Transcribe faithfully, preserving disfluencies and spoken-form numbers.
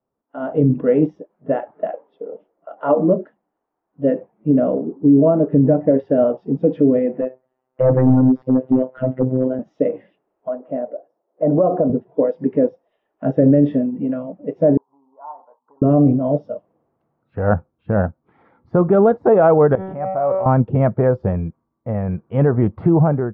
uh, embrace that that sort of outlook that, you know, we want to conduct ourselves in such a way that everyone is going to feel comfortable and safe on campus. And welcomed, of course, because, as I mentioned, you know, it's not just belonging also. Sure, sure. So, Gil, let's say I were to camp out on campus and, and interview two hundred